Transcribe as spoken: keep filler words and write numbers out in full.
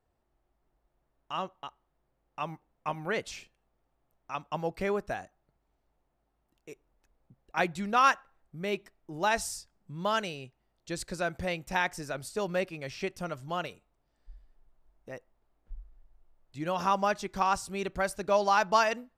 I'm I'm I'm rich. I'm I'm okay with that. It, I do not make less money just because I'm paying taxes. I'm still making a shit ton of money. That, do you know how much it costs me to press the go live button?